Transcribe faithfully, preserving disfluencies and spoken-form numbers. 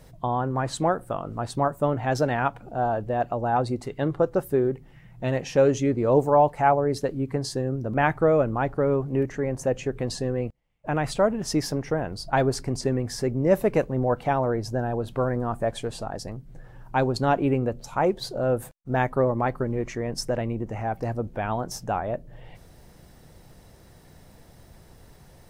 on my smartphone. My smartphone has an app uh, that allows you to input the food, and it shows you the overall calories that you consume, the macro and micronutrients that you're consuming. And I started to see some trends. I was consuming significantly more calories than I was burning off exercising. I was not eating the types of macro or micronutrients that I needed to have to have a balanced diet.